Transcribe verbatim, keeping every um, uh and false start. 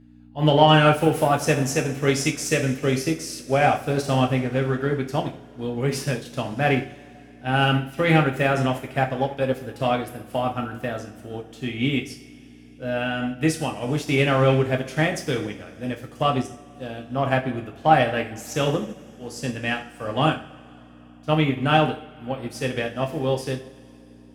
On the line, oh four five seven, seven three six, seven three six. Wow, first time I think I've ever agreed with Tommy. Well researched, Tom. Matty, um, three hundred thousand off the cap, a lot better for the Tigers than five hundred thousand for two years. Um, this one, I wish the N R L would have a transfer window. Then if a club is uh, not happy with the player, they can sell them or send them out for a loan. Tommy, you've nailed it. And what you've said about Noffa, well said.